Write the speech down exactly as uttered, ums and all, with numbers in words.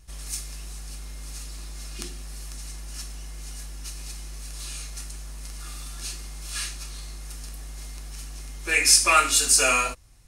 Big sponge, it's a